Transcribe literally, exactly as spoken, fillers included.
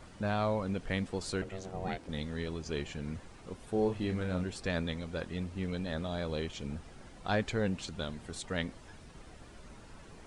Now, in the painful searches of awakening realization, of full human understanding of that inhuman annihilation, I turned to them for strength.